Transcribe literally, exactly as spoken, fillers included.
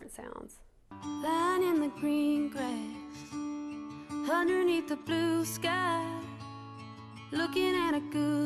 sounds. Lying in the green grass, underneath the blue sky, looking at a good